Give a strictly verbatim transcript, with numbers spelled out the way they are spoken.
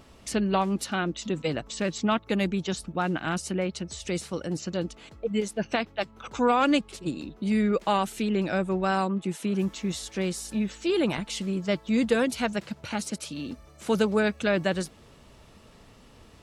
It's a long time to develop. So it's not going to be just one isolated stressful incident. It is the fact that chronically you are feeling overwhelmed, you're feeling too stressed, you're feeling actually that you don't have the capacity for the workload that is